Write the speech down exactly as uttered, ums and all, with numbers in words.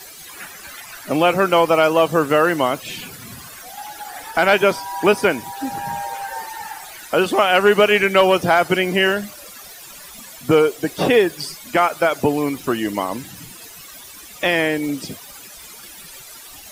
and let her know that I love her very much. And I just, listen, I just want everybody to know what's happening here. The the kids got that balloon for you, Mom. And